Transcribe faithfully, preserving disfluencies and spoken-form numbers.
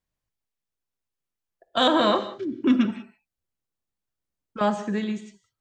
Aham. Nossa, que delícia.